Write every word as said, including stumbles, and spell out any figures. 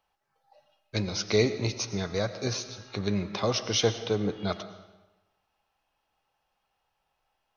Wenn das Geld nichts mehr wert ist, gewinnen Tauschgeschäfte mit Nat